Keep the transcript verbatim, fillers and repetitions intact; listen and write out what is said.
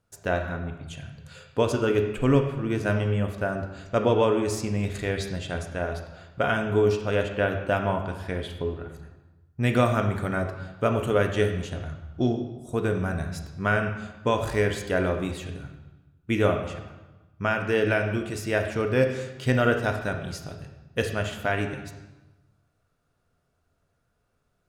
در هم می‌پیچند. با صدای تلپ روی زمین می‌افتند و بابا روی سینه خرس نشسته است و انگشت‌هایش در دماغ خرس فرو رفته. نگاه هم می‌کند و متوجه می‌شوم او خود من است. من با خرس گلاویز شدم. بیدار می‌شوم. مرد لندوک سیاه شده کنار تختم ایستاده. اسمش فرید است.